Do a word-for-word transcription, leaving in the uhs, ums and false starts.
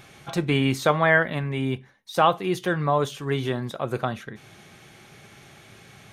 to be somewhere in the southeasternmost regions of the country.